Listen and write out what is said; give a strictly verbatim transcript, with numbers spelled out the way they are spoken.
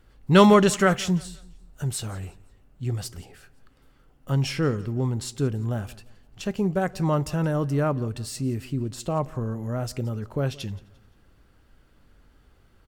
No more distractions. I'm sorry. You must leave. Unsure, the woman stood and left, checking back to Montana El Diablo to see if he would stop her or ask another question.